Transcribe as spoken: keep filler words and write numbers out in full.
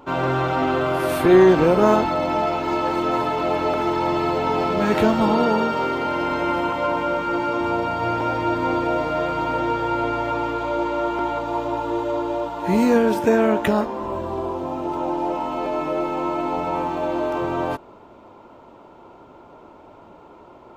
Fill it up, make them whole. Here's their cup.